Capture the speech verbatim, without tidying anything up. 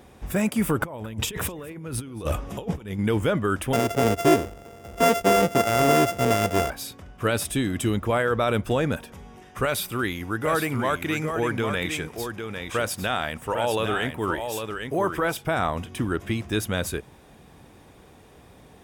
Thank you for calling Chick-fil-A Missoula, opening November twenty twenty-two. Press two to inquire about employment. Press three regarding, press three marketing, regarding or, donations. marketing or donations. Press nine for, press all, nine other inquiries. for all other inquiries. Or press pound to repeat this message.